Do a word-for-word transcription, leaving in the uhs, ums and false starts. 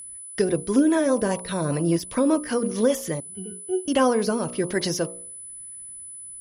Go to Blue Nile dot com and use promo code LISTEN to get fifty dollars off your purchase of